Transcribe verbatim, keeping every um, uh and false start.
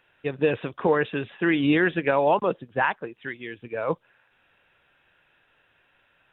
of this, of course, is three years ago, almost exactly three years ago,